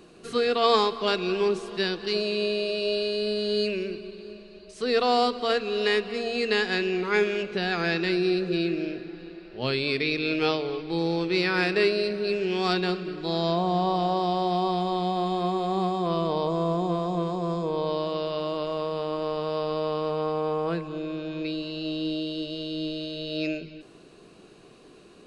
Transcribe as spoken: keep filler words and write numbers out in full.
صراط المستقيم صراط الذين أنعمت عليهم غير المغضوب عليهم ولا الضالين.